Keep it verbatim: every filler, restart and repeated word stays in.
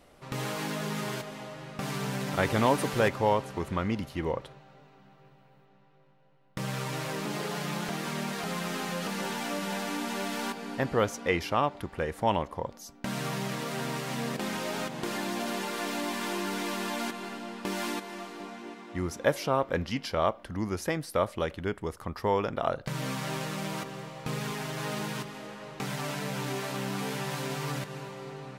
I can also play chords with my MIDI keyboard. And press A sharp to play four note chords. Use F sharp and G sharp to do the same stuff like you did with Control and Alt.